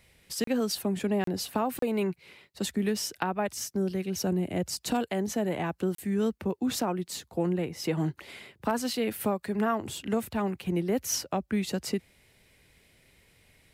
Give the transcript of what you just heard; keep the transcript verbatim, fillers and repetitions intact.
Sikkerhedsfunktionærernes fagforening, så skyldes arbejdsnedlæggelserne, at tolv ansatte er blevet fyret på usagligt grundlag, siger hun. Pressechef for Københavns Lufthavn Kenny Letz oplyser til